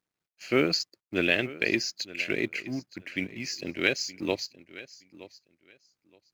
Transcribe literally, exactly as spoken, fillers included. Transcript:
First, the land-based trade route between east and west lost